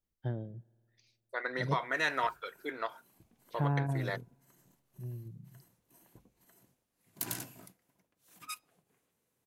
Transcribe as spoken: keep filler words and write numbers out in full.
เออแต่มันมีอันนี้ความไม่แน่นอนเกิดขึ้นเนาะพอใช่มาเป็นฟรีแลนซ์อืม